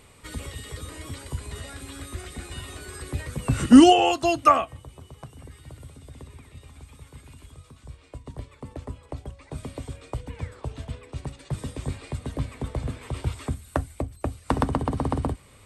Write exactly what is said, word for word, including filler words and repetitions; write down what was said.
うおー、通った。